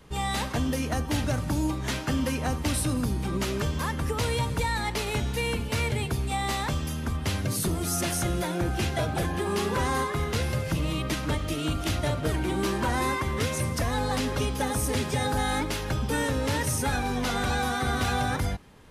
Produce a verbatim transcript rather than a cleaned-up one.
Andai aku garpu, andai aku sudut, aku yang jadi piringnya. Susah senang kita berdua, hidup mati kita berdua, sejalan kita sejalan bersama.